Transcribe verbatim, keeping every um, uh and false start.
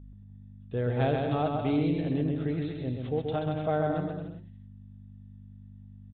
There has not been an increase in full-time firemen